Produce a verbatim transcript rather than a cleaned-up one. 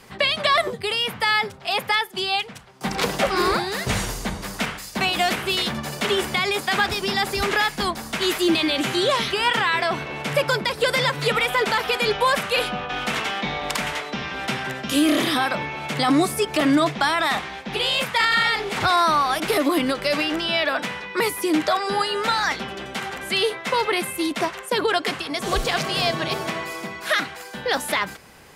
¡Vengan! ¡Crystal! ¿Estás bien? ¿Mm? Pero sí, Crystal estaba débil hace un rato y sin energía. ¡Qué raro! Se contagió de la fiebre salvaje del bosque. ¡Qué raro! La música no para. ¡Crystal! ¡Ay, qué bueno que vinieron! Me siento muy mal. Sí, pobrecita. Seguro que tienes mucha fiebre. ¡Ja! Lo sabe.